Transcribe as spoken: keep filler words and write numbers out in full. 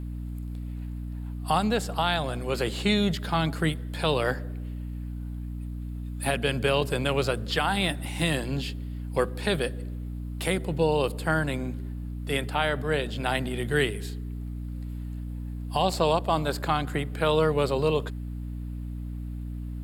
On this island was a huge concrete pillar had been built, and there was a giant hinge or pivot capable of turning the entire bridge ninety degrees. Also up on this concrete pillar was a little